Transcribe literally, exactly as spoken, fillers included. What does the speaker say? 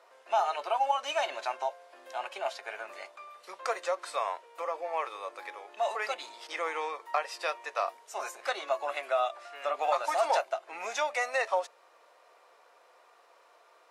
まああのドラゴンワールド以外にもちゃんとあの機能してくれるんで。うっかりジャックさんドラゴンワールドだったけど、まあうっかりいろいろあれしちゃってた。そうですね、うっかり今この辺がドラゴンワールドになっちゃった、うん、無条件で倒し